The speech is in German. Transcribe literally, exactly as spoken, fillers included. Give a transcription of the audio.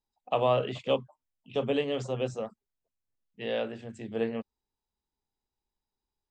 Aber ich glaube, ich glaube, Bellingham ist da besser. Ja, definitiv. Bellingham